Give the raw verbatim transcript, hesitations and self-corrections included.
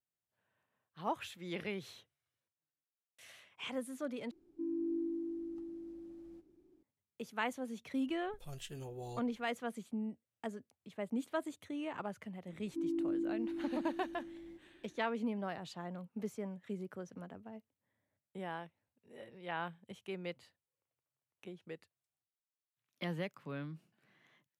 Auch schwierig. Ja, das ist so die... Ent- ich weiß, was ich kriege. Punch in the wall. Und ich weiß, was ich... Also, ich weiß nicht, was ich kriege, aber es kann halt richtig toll sein. Ich glaube, ich nehme Neuerscheinung. Ein bisschen Risiko ist immer dabei. Ja, äh, ja, ich gehe mit. Gehe ich mit. Ja, sehr cool.